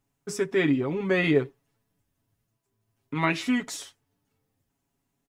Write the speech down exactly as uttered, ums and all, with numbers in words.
você teria um meia mais fixo,